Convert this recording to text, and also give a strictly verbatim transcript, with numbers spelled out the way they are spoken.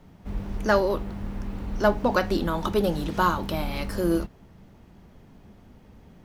เราเราปกติน้องเขาเป็นอย่างนี้หรือเปล่าแกคือ